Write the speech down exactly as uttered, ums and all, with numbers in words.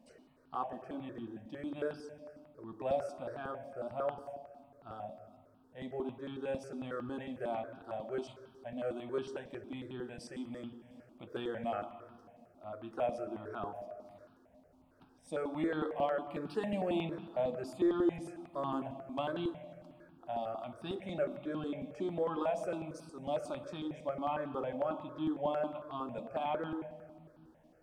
opportunity to do this. We're blessed to have the health, uh, able to do this, and there are many that uh, wish, I know they wish they could be here this evening, but they are not uh, because of their health. So we are continuing uh, the series on money. Uh, I'm thinking of doing two more lessons unless I change my mind, but I want to do one on the pattern